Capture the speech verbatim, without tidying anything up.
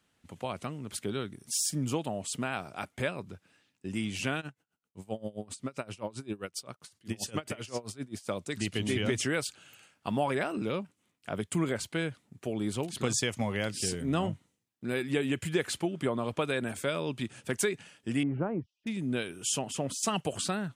On ne peut pas attendre, parce que là, si nous autres, on se met à, à perdre, les gens vont se mettre à jaser des Red Sox, puis ils vont Celtics. se mettre à jaser des Celtics, des puis Patriots. des Patriots. À Montréal, là, avec tout le respect pour les autres... C'est là, pas le C F Montréal que... Non. Il n'y a, a plus d'expo, puis on n'aura pas de N F L. Puis, fait que, tu sais, les gens ici ne, sont, sont cent pour cent